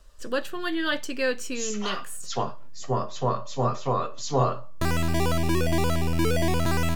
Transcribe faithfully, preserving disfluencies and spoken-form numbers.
So which one would you like to go to swamp, next? Swamp, swamp, swamp, swamp, swamp, swamp.